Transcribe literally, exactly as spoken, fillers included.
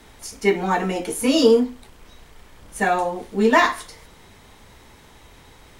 didn't want to make a scene, so we left.